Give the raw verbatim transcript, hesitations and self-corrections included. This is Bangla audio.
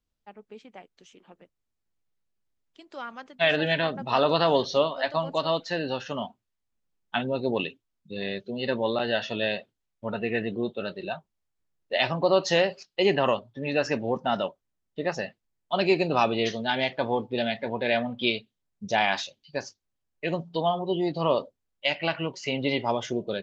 আরো বেশি দায়িত্বশীল হবে। কিন্তু আমাদের না, এটা দেশে তুমি আসলে একটা আমরা ভালো গত কথা বলছো। গত এখন কথা বছর হচ্ছে যে ধর শোনো, আমি তোমাকে বলি যে তুমি যেটা বললা যে আসলে ভোটাধিকার যে গুরুত্বটা দিলা, তো এখন কথা হচ্ছে এই যে ধরো তুমি যদি আজকে ভোট না দাও, ঠিক আছে, অনেকে কিন্তু ভাবে যে এরকম যে আমি একটা ভোট দিলাম, একটা ভোটের এমন কি যায় আসে, ঠিক আছে। এরকম তোমার মতো যদি ধরো এক লাখ লোক সেম জিনিস ভাবা শুরু করে,